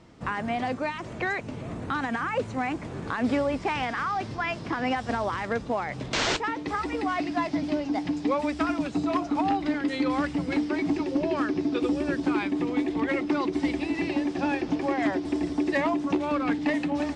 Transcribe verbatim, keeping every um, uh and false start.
I'm in a grass skirt on an ice rink. I'm Julie Tay, and I'll explain coming up in a live report. Todd, tell me why you guys are doing this. Well, we thought it was so cold here in New York, and we'd bring some warmth to the wintertime. So we, we're going to build Tahiti in Times Square to help promote our Cape